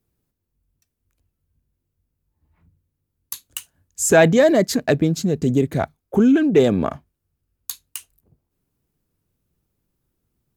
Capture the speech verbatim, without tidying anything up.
Sadiya na cin abincin da ta girka kullum da yamma.